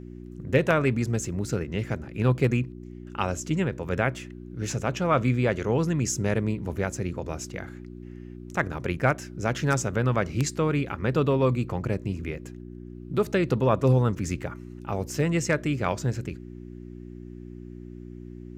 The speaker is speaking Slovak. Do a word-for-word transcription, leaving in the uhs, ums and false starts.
Detaily by sme si museli nechať na inokedy, ale stihneme povedať, že sa začala vyvíjať rôznymi smermi vo viacerých oblastiach. Tak napríklad začína sa venovať histórii a metodológii konkrétnych vied. Dovtedy to bola dlho len fyzika, ale od sedemdesiatych a osemdesiatych